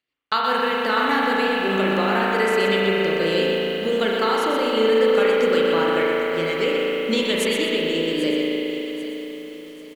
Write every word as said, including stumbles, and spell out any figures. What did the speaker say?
அவர்கள் தானாகவே உங்கள் வாராந்திர சேமிப்பின் தொகையை உங்கள் காசோலையிலிருந்து கழித்து வைப்பார்கள். எனவே நீங்கள் செய்ய வேண்டியதில்லை.